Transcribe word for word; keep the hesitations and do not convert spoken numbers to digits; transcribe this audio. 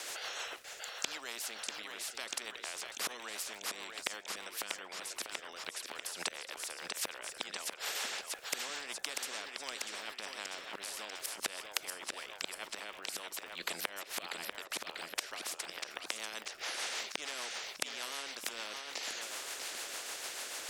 E-racing to be respected as a pro racing league. Eric Min, the founder, wants to be an Olympic sport someday, et cetera, et cetera. You know, in order to get to that point, you have to have results that carry weight. You have to have results that you can verify, you can verify, you can trust in. And, you know, beyond the